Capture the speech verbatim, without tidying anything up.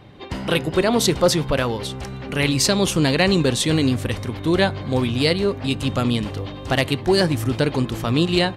Recuperamos espacios para vos. Realizamos una gran inversión en infraestructura, mobiliario y equipamiento para que puedas disfrutar con tu familia